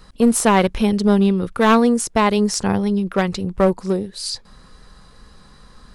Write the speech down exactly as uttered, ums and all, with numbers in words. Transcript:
Inside, a pandemonium of growling, spatting, snarling, and grunting broke loose.